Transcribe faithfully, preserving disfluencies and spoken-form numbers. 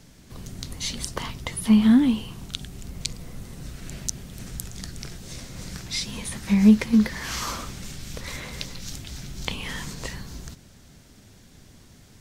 She's back to say hi. She is a very good girl. And